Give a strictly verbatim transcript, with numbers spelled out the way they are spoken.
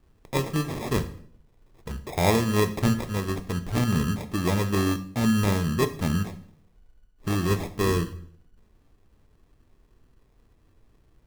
puzzled Chris, and calling the attention of his companions to one of the unknown victims, he whispered,